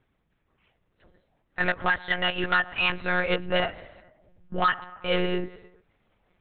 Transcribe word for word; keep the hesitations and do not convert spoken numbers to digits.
And the question that you must answer is this: what is